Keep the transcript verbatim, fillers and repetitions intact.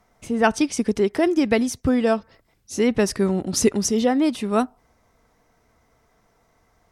ces articles, c'est que t'as quand même des balises spoilers. C'est parce qu'on on sait, on sait jamais, tu vois.